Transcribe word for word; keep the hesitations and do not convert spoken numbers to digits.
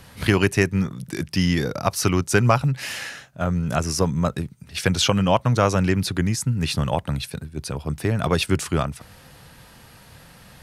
Prioritäten, die absolut Sinn machen. Also so, ich finde es schon in Ordnung, da sein Leben zu genießen. Nicht nur in Ordnung, ich würde es ja auch empfehlen, aber ich würde früher anfangen.